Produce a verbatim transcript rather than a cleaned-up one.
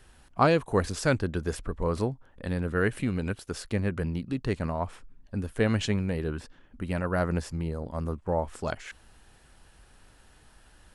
I of course assented to this proposal, and in a very few minutes the skin had been neatly taken off, and the famishing natives began a ravenous meal on the raw flesh.